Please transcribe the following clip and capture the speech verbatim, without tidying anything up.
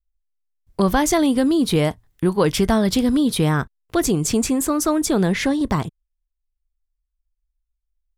我发现了一个秘诀，如果知道了这个秘诀啊，不仅轻轻松松就能说一百